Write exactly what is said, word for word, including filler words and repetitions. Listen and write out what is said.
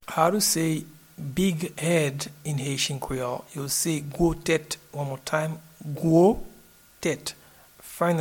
How to say big head in Haitian Creole? You'll say gros tête one more time. Gros tête. Finally,